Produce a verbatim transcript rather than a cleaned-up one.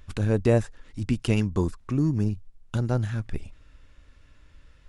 After her death, he became both gloomy and unhappy.